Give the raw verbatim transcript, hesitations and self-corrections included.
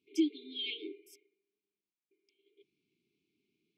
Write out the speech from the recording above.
to the end.